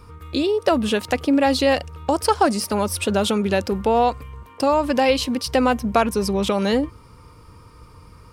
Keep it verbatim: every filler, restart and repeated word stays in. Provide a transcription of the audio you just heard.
I dobrze, w takim razie o co chodzi z tą odsprzedażą biletu? Bo to wydaje się być temat bardzo złożony.